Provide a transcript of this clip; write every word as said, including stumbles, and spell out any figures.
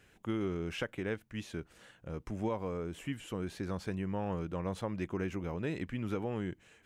que chaque élève puisse euh, pouvoir euh, suivre son, ses enseignements euh, dans l'ensemble des collèges haut-garonnais. Et puis nous avons eu